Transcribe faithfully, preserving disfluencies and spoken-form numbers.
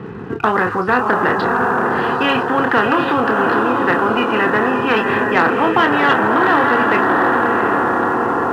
Au refuzat să plece. Ei spun că nu sunt mulțumiți de condițiile demisiei, iar compania nu le-a oferit explicații.